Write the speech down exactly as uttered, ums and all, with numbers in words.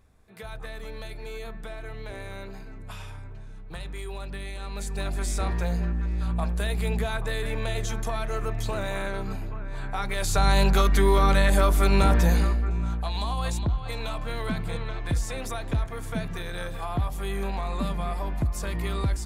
God that he make me a better man. Maybe one day I'ma stand for something. I'm thanking God that he made you part of the plan. I guess I ain't go through all that hell for nothing. I'm always f***ing up and wrecking. It seems like I perfected it. I offer you my love, I hope you take it like